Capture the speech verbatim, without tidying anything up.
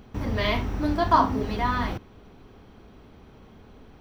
เห็นไหมมึงก็ตอบกูไม่ได้